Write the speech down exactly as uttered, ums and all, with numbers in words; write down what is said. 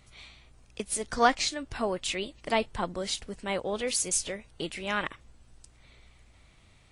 It's a collection of poetry that I published with my older sister, Adriana.